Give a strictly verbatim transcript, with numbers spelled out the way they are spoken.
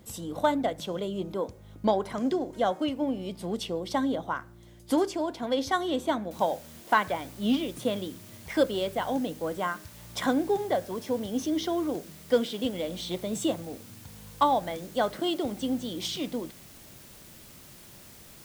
喜欢的球类运动，某程度要归功于足球商业化。足球成为商业项目后，发展一日千里，特别在欧美国家，成功的足球明星收入更是令人十分羡慕。澳门要推动经济适度